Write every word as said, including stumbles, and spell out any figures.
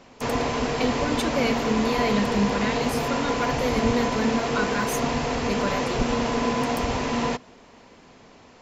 El poncho que defendía de los temporales forma parte de un atuendo acaso decorativo.